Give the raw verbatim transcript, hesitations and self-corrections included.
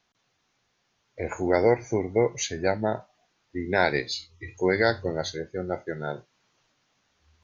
El jugador zurdo se llama Linares y juega con la selección nacional.